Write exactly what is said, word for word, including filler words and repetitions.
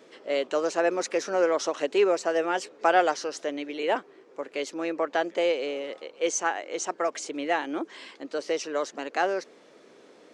Eh, todos sabemos que es uno de los objetivos, además, para la sostenibilidad, porque es muy importante eh, esa, esa proximidad, ¿no? Entonces, los mercados